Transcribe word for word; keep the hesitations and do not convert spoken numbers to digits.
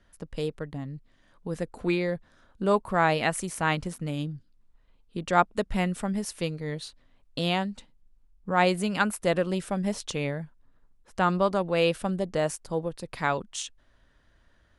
the paper then, with a queer, low cry as he signed his name. He dropped the pen from his fingers and, rising unsteadily from his chair, stumbled away from the desk towards the couch.